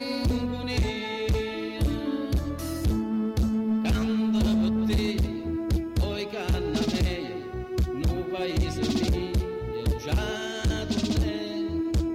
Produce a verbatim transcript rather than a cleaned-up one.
paese